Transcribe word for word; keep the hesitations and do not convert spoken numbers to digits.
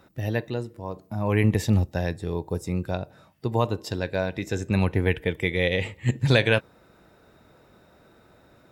पहला क्लास बहुत अ, ओरिएंटेशन होता है जो कोचिंग का, तो बहुत अच्छा लगा। टीचर्स इतने मोटिवेट करके गए लग रहा